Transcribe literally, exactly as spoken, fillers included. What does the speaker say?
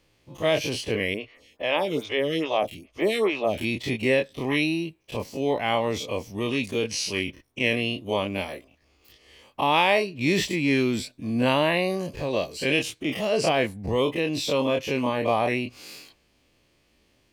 precious to me, and I was very lucky, very lucky to get three to four hours of really good sleep any one night. I used to use nine pillows, and it's because I've broken so much in my body.